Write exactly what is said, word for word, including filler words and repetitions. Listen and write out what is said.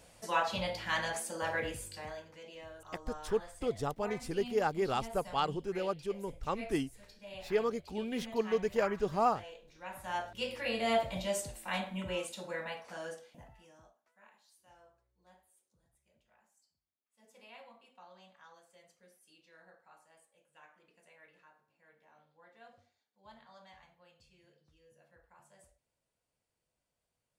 Watching a ton of celebrity styling videos. একটা ছোট্ট জাপানি ছেলেকে আগে রাস্তা পার হতে দেওয়ার জন্য থামতেই সে আমাকে কুর্নিশ করলো দেখে আমি তো হা। Dress up, get creative, and just find new ways to wear my clothes that feel fresh. So let's let's get dressed. So today I won't be following Allison's procedure, her process exactly because I already have a pared down wardrobe. But one element I'm going to use of her process.